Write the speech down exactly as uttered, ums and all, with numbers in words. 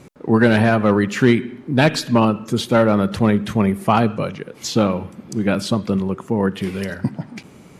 we're going to have a retreat next month to start on the twenty twenty-five budget. So we got something to look forward to there.